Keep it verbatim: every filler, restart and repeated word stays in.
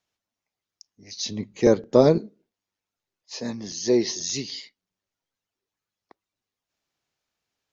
Yettnekkar ṭṭal tanezzayt zik.